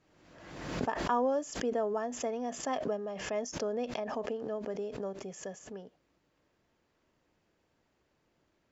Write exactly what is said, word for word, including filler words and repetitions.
But I will be the one standing aside when my friends donate and hoping nobody notices me.